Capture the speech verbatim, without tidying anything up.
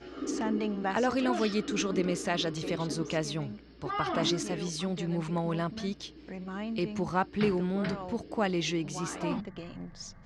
Alors il envoyait toujours des messages à différentes occasions pour partager sa vision du mouvement olympique et pour rappeler au monde pourquoi les Jeux existaient.